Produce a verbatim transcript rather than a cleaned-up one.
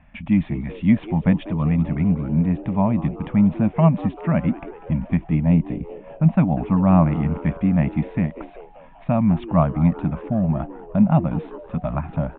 Introducing this useful vegetable into England is divided between Sir Francis Drake in fifteen eighty and Sir Walter Raleigh in fifteen eighty-six, some ascribing it to the former and others to the latter.